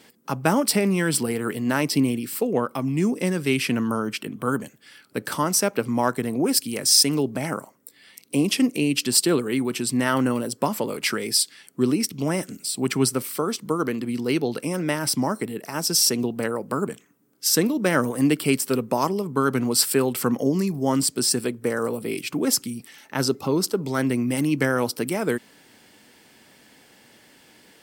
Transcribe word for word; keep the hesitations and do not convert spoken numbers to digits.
About ten years later, in nineteen eighty-four, a new innovation emerged in bourbon, the concept of marketing whiskey as single barrel. Ancient Age Distillery, which is now known as Buffalo Trace, released Blanton's, which was the first bourbon to be labeled and mass-marketed as a single-barrel bourbon. Single barrel indicates that a bottle of bourbon was filled from only one specific barrel of aged whiskey, as opposed to blending many barrels together